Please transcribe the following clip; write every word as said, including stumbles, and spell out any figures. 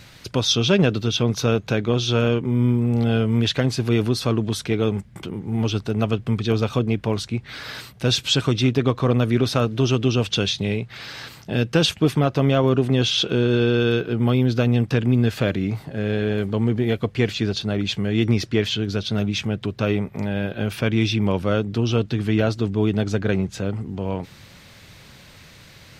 spostrzeżenia dotyczące tego, że mm, mieszkańcy województwa lubuskiego, może te, nawet bym powiedział zachodniej Polski, też przechodzili tego koronawirusa dużo, dużo wcześniej. Też wpływ na to miały również y, moim zdaniem terminy ferii, y, bo my jako pierwsi zaczynaliśmy, jedni z pierwszych zaczynaliśmy tutaj y, ferie zimowe. Dużo tych wyjazdów było jednak za granicę, bo